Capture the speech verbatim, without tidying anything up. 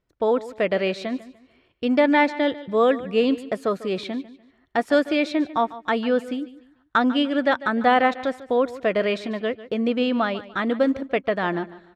sports federations, international world games association, association of I O C, അംഗീകൃത അന്താരാഷ്ട്ര sports ഫെഡറേഷനുകൾ എന്നിവയുമായി അനുബന്ധപ്പെട്ടതാണ്